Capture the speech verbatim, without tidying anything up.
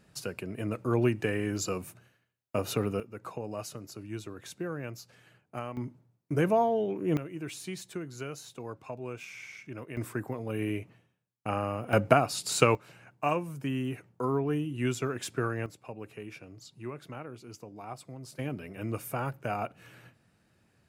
In, in the early days of of sort of the, the coalescence of user experience, um, they've all, you know, either ceased to exist or publish, you know, infrequently uh, at best. So of the early user experience publications, U X Matters is the last one standing. And the fact that